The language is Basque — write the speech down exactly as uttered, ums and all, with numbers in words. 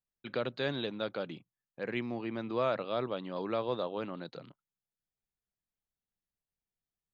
Elkarteen lehendakari, herri mugimendua argal baino ahulago dagoen honetan.